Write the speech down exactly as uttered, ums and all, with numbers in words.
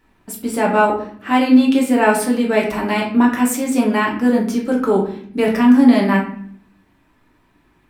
बिजाबाव हारिनि गेजेराव सोलिबाय थानाय माखासे जेंना गोरोन्थिफोरखौ बेरखांहोनो ना